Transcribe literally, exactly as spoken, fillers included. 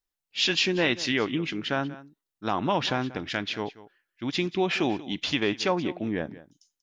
市区内即有英雄山、朗茂山等山丘，如今多数已辟为郊野公园。